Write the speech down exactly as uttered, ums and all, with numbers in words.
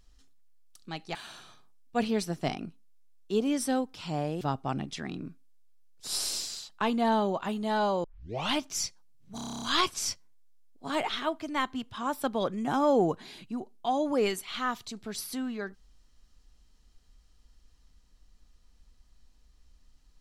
I'm like, yeah. But here's the thing. It is okay to give up on a dream. I know, I know. What? What? What? How can that be possible? No, you always have to pursue your